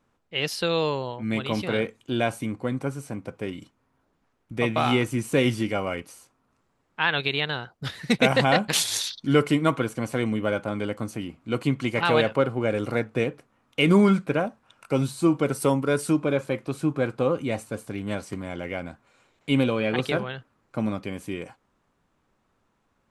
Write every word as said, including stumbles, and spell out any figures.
Eso, Me buenísima. compré la cincuenta sesenta Ti de Opa. dieciséis gigabytes. Ah, no quería nada. Ajá. Lo que, no, pero es que me salió muy barata donde la conseguí. Lo que implica Ah, que voy a bueno. poder jugar el Red Dead en ultra, con super sombra, super efecto, super todo, y hasta streamear si me da la gana. Y me lo voy a Ay, qué gozar bueno. como no tienes idea.